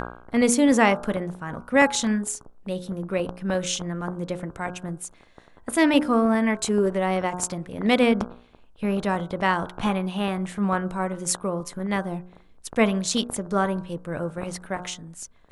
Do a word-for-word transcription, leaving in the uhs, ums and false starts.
And as soon as I have put in the final corrections, making a great commotion among the different parchments, a semicolon or two that I have accidentally omitted, here he darted about, pen in hand, from one part of the scroll to another, spreading sheets of blotting paper over his corrections,